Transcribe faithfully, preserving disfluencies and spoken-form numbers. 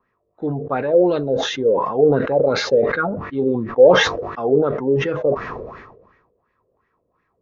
Compareu la nació a una terra seca i l'impost a una pluja freqüent.